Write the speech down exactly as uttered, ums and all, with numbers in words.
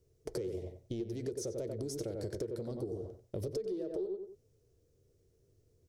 и двигаться так быстро, как только могу. В итоге я получил